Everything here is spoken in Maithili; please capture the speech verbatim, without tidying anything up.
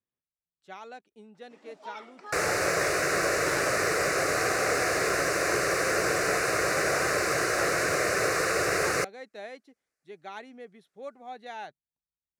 चालक इंजन के चालू लगैत अछि जे गाड़ी में विस्फोट भऽ जायत।